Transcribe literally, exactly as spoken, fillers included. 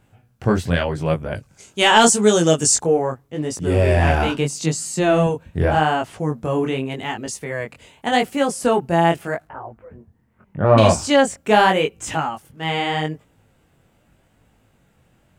personally, I always love that. Yeah, I also really love the score in this movie. Yeah. I think it's just so yeah. uh, foreboding and atmospheric. And I feel so bad for Albrin. Oh. He's just got it tough, man.